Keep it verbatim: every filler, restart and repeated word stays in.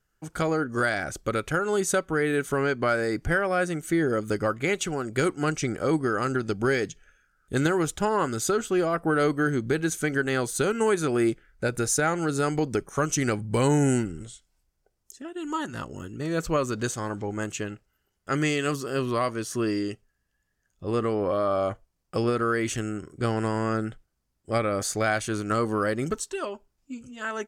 colored grass, but eternally separated from it by a paralyzing fear of the gargantuan goat-munching ogre under the bridge. And there was Tom, the socially awkward ogre who bit his fingernails so noisily that the sound resembled the crunching of bones. See, I didn't mind that one. Maybe that's why it was a dishonorable mention. I mean, it was it was obviously a little uh, alliteration going on, a lot of slashes and overwriting, but still, yeah, I like